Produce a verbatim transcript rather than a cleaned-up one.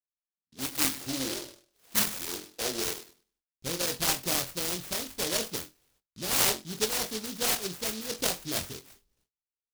Wicked cool. Future away. Hey there, podcast fans. Thanks for listening. Now, you can also reach out and send me a text message.